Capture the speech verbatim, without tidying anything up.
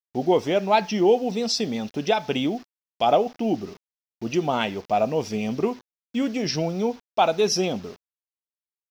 o governo adiou o vencimento de abril para outubro, o de maio para novembro e o de junho para dezembro.